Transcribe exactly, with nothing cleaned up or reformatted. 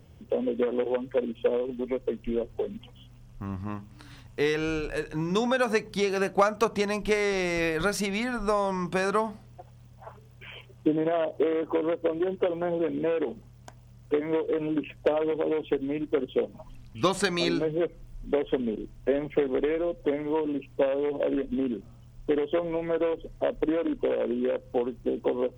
donde ya los bancarizados de respectivas cuentas. Uh-huh. El, el números de de cuántos tienen que recibir, don Pedro. Sí, mira, eh, correspondiente al mes de enero, tengo enlistados a doce mil personas. doce mil. doce mil. En febrero tengo listados a diez mil. Pero son números a priori todavía porque corresponden